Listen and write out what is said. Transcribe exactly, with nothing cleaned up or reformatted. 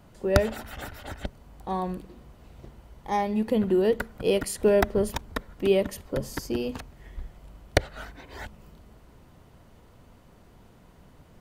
squared, um, and you can do it. Ax squared plus bx plus c